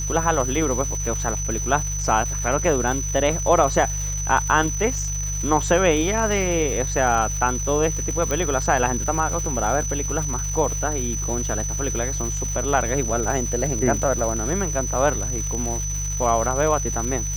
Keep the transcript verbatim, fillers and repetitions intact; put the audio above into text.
películas a los libros, pues, porque, o sea, las películas, o sea, está claro que duran tres horas, o sea, a, antes no se veía de, o sea, tanto de este tipo de películas, ¿sabes? La gente está más acostumbrada a ver películas más cortas y, conchale, estas películas que son súper largas, igual la gente les encanta sí. verlas, bueno, a mí me encanta verlas y como por ahora veo a ti también.